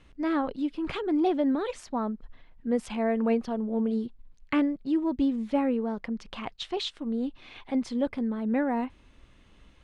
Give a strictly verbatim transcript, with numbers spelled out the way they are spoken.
"Now you can come and live in my swamp," Miss Heron went on warmly, "and you will be very welcome to catch fish for me and to look in my mirror."